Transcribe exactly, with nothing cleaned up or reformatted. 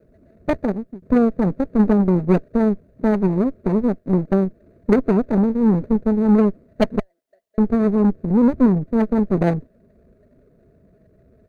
Tất cả theo sản xuất kinh doanh đều vượt trâu so với kế hoạch đầu tư. Lũy kế cả năm hai nghìn không trăm hai mươi, tập đoàn đạt doanh thu hơn chín mươi mốt nghìn hai trăm tỷ đồng.